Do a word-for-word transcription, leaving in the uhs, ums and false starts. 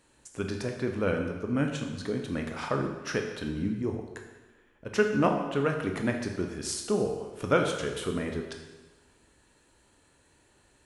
The detective learned that the merchant was going to make a hurried trip to New York. A trip not directly connected with his store, for those trips were made at